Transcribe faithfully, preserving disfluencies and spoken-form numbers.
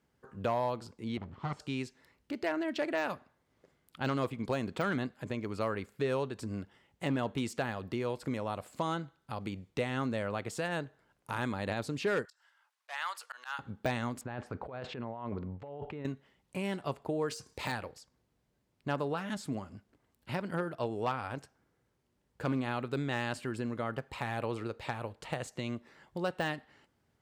dogs, even huskies. Get down there and check it out. I don't know if you can play in the tournament. I think it was already filled. It's an M L P style deal. It's going to be a lot of fun. I'll be down there. Like I said, I might have some shirts. Bounce or not bounce? That's the question, along with Vulcan and, of course, paddles. Now, the last one, I haven't heard a lot coming out of the Masters in regard to paddles or the paddle testing. We'll let that